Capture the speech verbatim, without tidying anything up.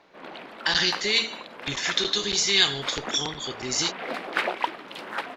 Arrêté, il fut autorisé à entreprendre des études.